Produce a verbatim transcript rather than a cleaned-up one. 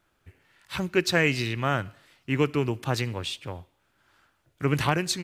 한 끗 차이지만 이것도 높아진 것이죠. 여러분, 다른 친구